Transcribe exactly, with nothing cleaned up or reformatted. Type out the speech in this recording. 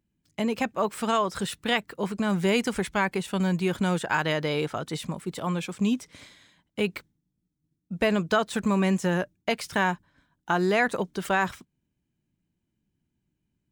En ik heb ook vooral het gesprek, of ik nou weet of er sprake is van een diagnose A D H D of autisme of iets anders of niet. Ik ben op dat soort momenten extra alert op de vraag,